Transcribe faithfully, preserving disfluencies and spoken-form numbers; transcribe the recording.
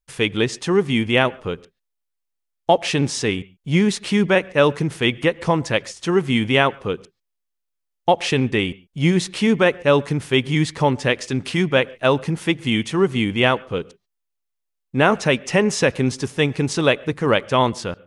Figlist to review the output. Option C. Use kubectl-config getContext to review the output. Option D. Use kubectl-config useContext and kubectl-config view to review the output. Now take ten seconds to think and select the correct answer.